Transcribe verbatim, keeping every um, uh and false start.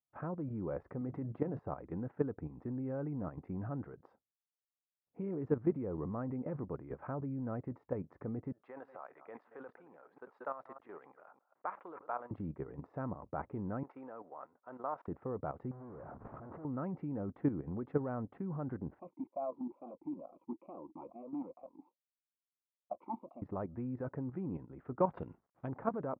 How the U S committed genocide in the Philippines in the early nineteen hundreds. Here is a video reminding everybody of how the United States committed genocide against Filipinos that started during the Battle of Balangiga in Samar back in nineteen oh one and lasted for about a year, until nineteen oh two, in which around two hundred fifty thousand Filipinos were killed by the Americans. Atrocities like these are conveniently forgotten and covered up